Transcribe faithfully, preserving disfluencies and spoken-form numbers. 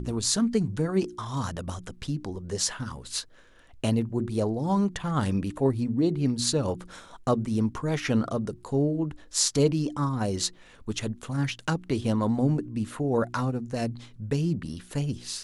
There was something very odd about the people of this house, and it would be a long time before he rid himself of the impression of the cold, steady eyes which had flashed up to him a moment before out of that baby face.